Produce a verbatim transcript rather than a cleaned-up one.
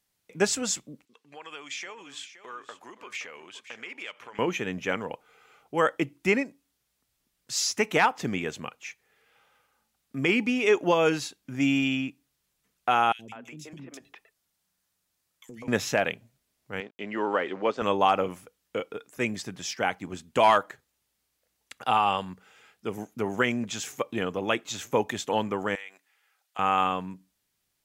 This was one of those shows, or a group of shows, and maybe a promotion in general, where it didn't stick out to me as much. Maybe it was the uh, the intimate arena setting, right? And you were right; it wasn't a lot of uh, things to distract you. It was dark. Um, the the ring just, you know, the light just focused on the ring. Um,